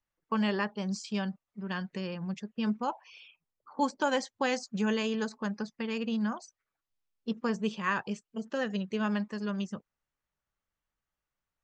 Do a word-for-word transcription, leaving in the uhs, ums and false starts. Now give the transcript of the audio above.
poner la atención durante mucho tiempo. Justo después yo leí los cuentos peregrinos y pues dije, ah, es- esto definitivamente es lo mismo.